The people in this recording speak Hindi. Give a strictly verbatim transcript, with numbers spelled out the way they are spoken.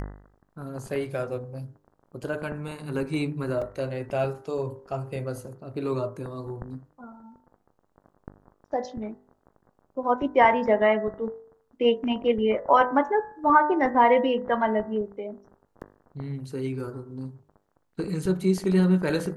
हाँ सही कहा तुमने। उत्तराखंड में अलग ही मजा आता है। नैनीताल तो काफी फेमस है, काफी लोग आते हैं वहाँ घूमने। हाँ, सच में बहुत ही प्यारी जगह है वो तो, देखने के लिए। और मतलब वहाँ के नज़ारे भी एकदम अलग ही होते हैं। हम्म, सही कहा तुमने। तो इन सब चीज के लिए हमें पहले से